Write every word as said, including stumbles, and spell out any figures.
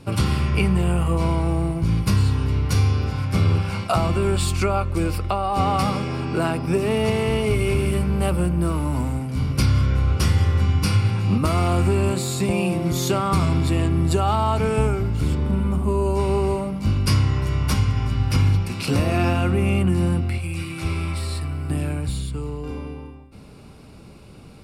in their homes. Others struck with awe like they had never known. Mothers seen sons and daughters come home, declaring a peace in their soul.